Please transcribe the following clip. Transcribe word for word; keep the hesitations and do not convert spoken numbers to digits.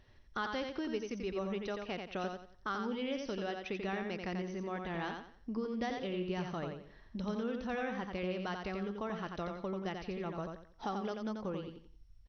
আটাইতকৈ বেছি ব্যৱহৃত ক্ষেত্ৰত আঙুলিৰে চলোৱা ট্ৰিগাৰ মেকানিজমৰ দ্বাৰা গুণডাল এৰি দিয়া হয়, ধনুৰ্ধৰৰ হাতেৰে বা তেওঁলোকৰ হাতৰ সৰু গাঁঠিৰ লগত সংলগ্ন কৰি।